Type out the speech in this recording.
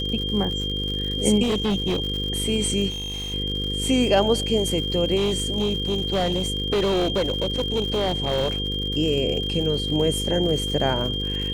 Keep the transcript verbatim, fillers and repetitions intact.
estigmas en sí, ese sentido. Sí, sí. Sí, digamos que en sectores muy puntuales, pero bueno, otro punto a favor eh, que nos muestra nuestra